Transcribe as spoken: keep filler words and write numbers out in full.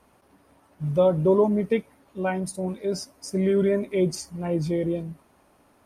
The dolomitic limestone is Silurian age Nigerian.